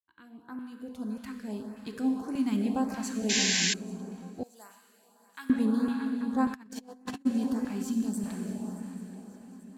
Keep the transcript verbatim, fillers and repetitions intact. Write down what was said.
आं आंनि गथ'नि थाखाय एकाउन्ट खुलिनायनि बाथ्रा सावरायदोंमोन अब्ला आं बिनि रांखान्थियारि इयुननि थाखाय जिंगा जादों।